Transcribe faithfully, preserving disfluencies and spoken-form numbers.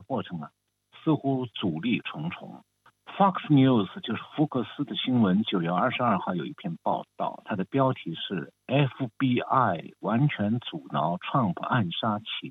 过程啊，似乎阻力重重。Fox News 就是福克斯的新闻，九月二十二号有一篇报道，它的标题是 F B I 完全阻挠 Trump 暗杀企